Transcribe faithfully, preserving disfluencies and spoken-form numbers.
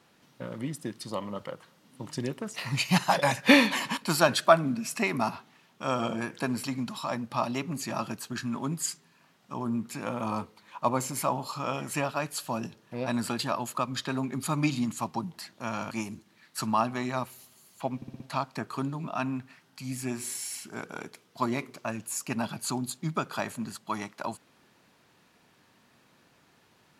Wie ist die Zusammenarbeit? Funktioniert das? Ja, das ist ein spannendes Thema, äh, denn es liegen doch ein paar Lebensjahre zwischen uns. Und, äh, aber es ist auch äh, sehr reizvoll, ja. eine solche Aufgabenstellung im Familienverbund äh, gehen. Zumal wir ja vom Tag der Gründung an dieses äh, Projekt als generationsübergreifendes Projekt auf